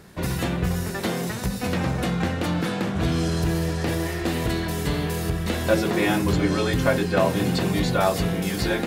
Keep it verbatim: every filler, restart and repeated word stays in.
As a band, was we really tried to delve into new styles of music.